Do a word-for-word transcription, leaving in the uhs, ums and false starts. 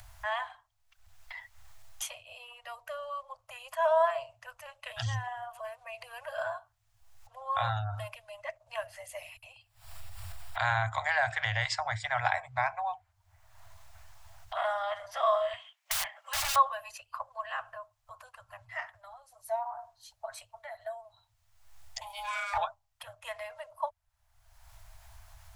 À, chị đầu tư một tí thôi. Đầu tư cái là với mấy đứa nữa. Mua À, mấy cái miếng đất nhỏ rẻ rẻ ấy. à có nghĩa là cứ để đấy xong rồi khi nào lãi mình bán đúng không? Ờ, đúng rồi. Ui, lâu bởi vì chị không muốn làm đầu, đầu tư kiểu ngắn hạn nó rủi ro. Chị, bọn chị cũng để lâu. Thì Đúng rồi. kiểu tiền đấy mình không